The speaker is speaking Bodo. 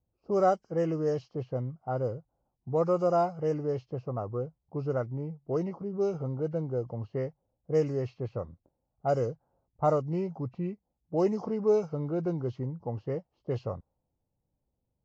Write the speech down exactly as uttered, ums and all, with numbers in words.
सुरात रेलवे स्टेशन आरो वड'दरा रेलवे स्टेशनाबो गुजरातनि बयनिख्रुइबो होंगो-दोंगो गंसे रेलवे स्टेशन आरो भारतनि गुथि बयनिख्रुइबो होंगो-दोंगोसिन गंसे स्टेशन।